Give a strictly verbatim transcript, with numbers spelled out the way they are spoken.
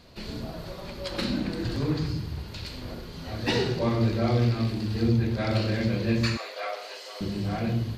Conforme legal, em nome de Deus, declaro aberta a décima oitava sessão ordinária